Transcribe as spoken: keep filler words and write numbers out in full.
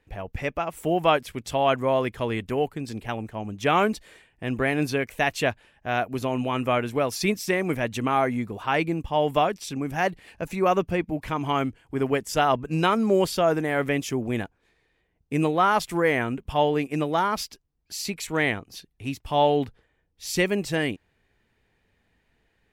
Pal Pepper. Four votes were tied, Riley Collier-Dawkins and Callum Coleman-Jones. And Brandon Zerk-Thatcher uh, was on one vote as well. Since then, we've had Jamara Ugle-Hagan poll votes, and we've had a few other people come home with a wet sail, but none more so than our eventual winner. In the last round, polling, in the last six rounds, he's polled seventeen.